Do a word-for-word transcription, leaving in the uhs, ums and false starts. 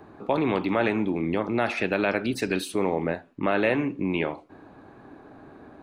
Il toponimo di Melendugno nasce dalla radice del suo nome, Melen-nio.